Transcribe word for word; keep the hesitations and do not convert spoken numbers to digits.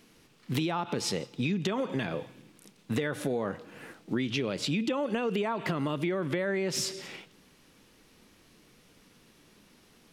the opposite. You don't know. Therefore, rejoice. You don't know the outcome of your various